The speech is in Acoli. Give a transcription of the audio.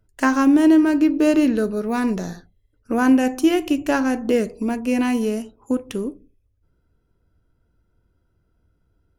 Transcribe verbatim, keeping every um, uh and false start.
Kaka mene ma gibedo i lobo Rwanda, Rwanda tye ki kaka adek ma gin aye Hutu,